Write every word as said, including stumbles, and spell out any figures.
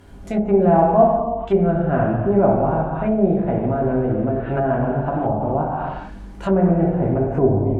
จริงๆแล้วก็กินอาหารที่แบบว่าให้มีไขมันอะไรอย่างนี้มานานแล้วนะครับหมอแต่ว่าทำไมมันยังไขมันสูงอีก